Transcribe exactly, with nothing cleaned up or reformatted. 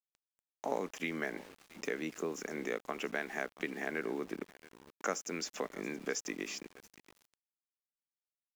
All three men, their vehicles and their contraband have been handed over to the customs for investigation.